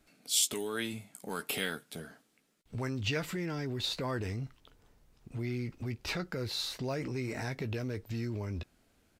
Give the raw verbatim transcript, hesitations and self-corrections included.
Story or character? When Jeffrey and I were starting, we we took a slightly academic view one day.